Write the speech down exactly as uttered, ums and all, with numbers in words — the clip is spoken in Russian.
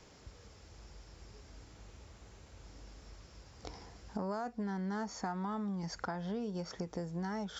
ладно на сама мне скажи если ты знаешь